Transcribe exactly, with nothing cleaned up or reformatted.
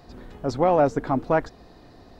as well as the complex